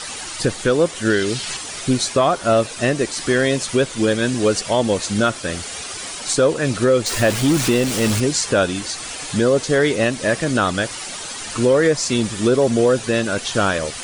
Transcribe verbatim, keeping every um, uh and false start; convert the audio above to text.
To Philip Drew, whose thought of and experience with women was almost nothing, so engrossed had he been in his studies, military and economic, Gloria seemed little more than a child.